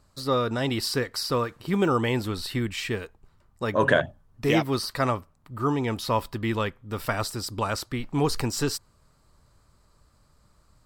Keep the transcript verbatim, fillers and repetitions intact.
was uh, ninety-six, so like Human Remains was huge shit. Like, okay. Dave yeah. was kind of grooming himself to be like the fastest blast beat, most consistent.